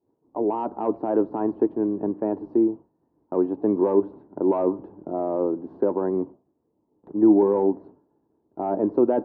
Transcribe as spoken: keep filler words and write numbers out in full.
a lot outside of science fiction and fantasy. I was just engrossed. I loved uh, discovering new worlds. Uh, and so that